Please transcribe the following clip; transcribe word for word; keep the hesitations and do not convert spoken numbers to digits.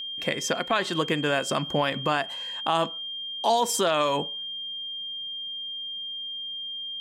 Okay, so I probably should look into that at some point. But uh, also,